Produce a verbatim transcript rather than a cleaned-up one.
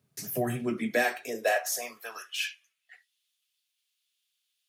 before he would be back in that same village.